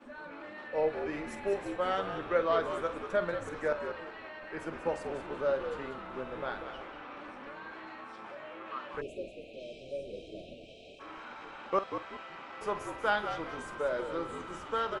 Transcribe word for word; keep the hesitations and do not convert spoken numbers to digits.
of the sports fan who realises that with ten minutes to go, it's impossible for their team to win the match. But substantial despair. There's a despair that